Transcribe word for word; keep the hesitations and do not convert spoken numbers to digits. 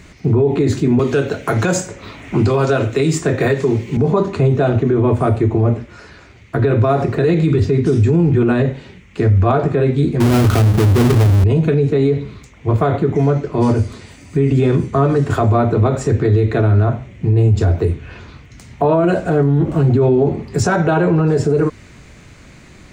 गो कि इसकी मुद्दत अगस्त दो हज़ार तेईस तक है, तो बहुत खींचतान के वफाकी हुकूमत अगर बात करेगी भी सही तो जून जुलाई के बाद करेगी। इमरान खान को जल्दबाजी नहीं करनी चाहिए वफाकी हुकूमत, और पी डी एम आम इंतखाबात वक्त से पहले कराना नहीं चाहते। और जो इसाक डार है उन्होंने सदर